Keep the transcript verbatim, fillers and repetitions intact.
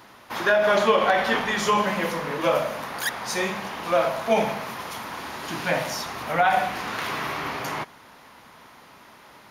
So that, because look, I keep these open here for me. Look. See? Look. Boom. Two pants. Alright?